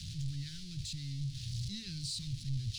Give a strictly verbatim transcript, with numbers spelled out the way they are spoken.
reality is something that